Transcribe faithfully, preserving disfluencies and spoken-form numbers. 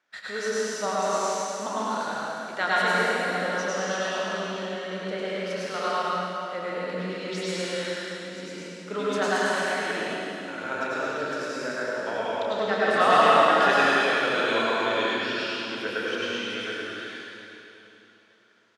Jesus was machen. In dem Sinne, dass wir mit dem zusammen irgendwie unsere grundsätzliche Idee. Oder gegen Farbe.